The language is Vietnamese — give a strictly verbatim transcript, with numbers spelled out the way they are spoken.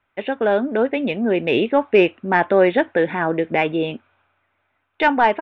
rất lớn đối với những người Mỹ gốc Việt mà tôi rất tự hào được đại diện. Trong bài